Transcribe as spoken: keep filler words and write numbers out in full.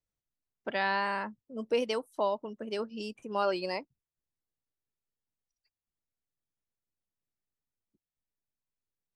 pra não perder o foco, não perder o ritmo ali, né?